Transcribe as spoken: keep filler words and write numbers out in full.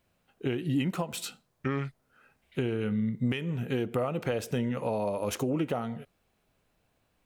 øh, i indkomst. Mm. Øh, men øh, børnepasning og, og skolegang